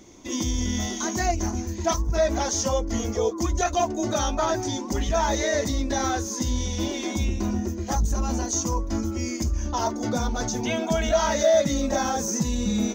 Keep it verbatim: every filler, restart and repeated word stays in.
Atenga takupeka shopping okujjako kugamba nti mpulirayo erindazi. Takusabaza shopping akugamba nti mpulirayo erindazi.